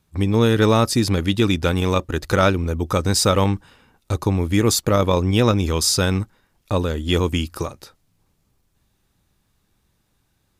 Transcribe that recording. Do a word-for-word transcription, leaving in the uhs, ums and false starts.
V minulej relácii sme videli Daniela pred kráľom Nebukadnesarom, ako mu vyrozprával nielen jeho sen, ale aj jeho výklad.